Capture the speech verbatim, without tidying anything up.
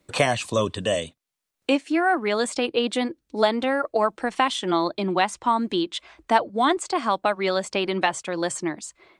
Cash flow today. If you're a real estate agent, lender, or professional in West Palm Beach that wants to help our real estate investor listeners,